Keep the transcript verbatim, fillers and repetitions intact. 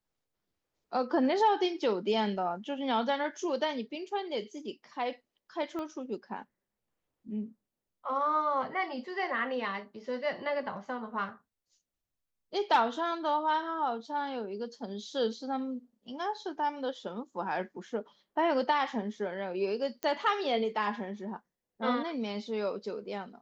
呃，肯定是要订酒店的，就是你要在那儿住，但你冰川你得自己开开车出去看。嗯，哦，那你住在哪里啊？比如说在那个岛上的话，你岛上的话，它好像有一个城市是他们，应该是他们的省府还是不是？反正有个大城市，然后有一个在他们眼里大城市哈，然后嗯，那里面是有酒店的。